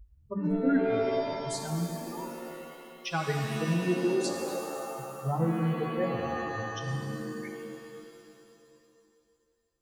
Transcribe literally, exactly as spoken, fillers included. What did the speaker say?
From the third day the sound of God, shouting from the voices, louder than the bell of the